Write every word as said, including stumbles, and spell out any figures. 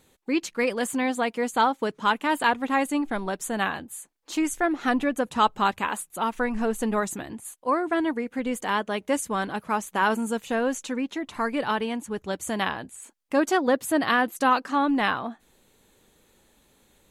Reach great listeners like yourself with podcast advertising from Libsyn Ads. Choose from hundreds of top podcasts offering host endorsements, or run a reproduced ad like this one across thousands of shows to reach your target audience with Libsyn Ads. Go to libsyn ads dot com now.